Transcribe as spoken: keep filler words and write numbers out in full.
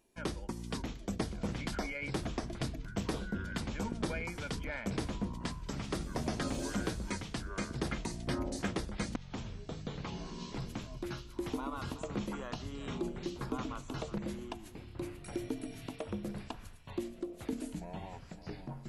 He creates a new wave of jazz. Mama Susi Adi, Mama Susi.